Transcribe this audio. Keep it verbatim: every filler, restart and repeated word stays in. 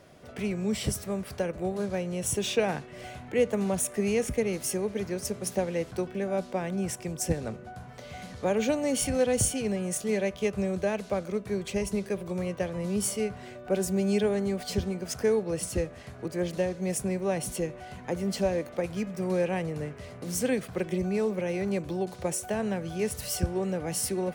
преимуществом в торговой войне с США. При этом Москве, скорее всего, придется поставлять топливо по низким ценам. Вооруженные силы России нанесли ракетный удар по группе участников гуманитарной миссии по разминированию в Черниговской области, утверждают местные власти. Один человек погиб, двое ранены. Взрыв прогремел в районе блокпоста на въезд в село Новоселов